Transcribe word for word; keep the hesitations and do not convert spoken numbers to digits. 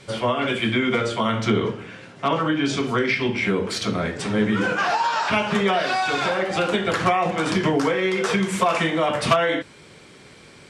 That's fine. If you do, that's fine too. I'm going to read you some racial jokes tonight to maybe cut the ice, okay? Because I think the problem is people are way too fucking uptight.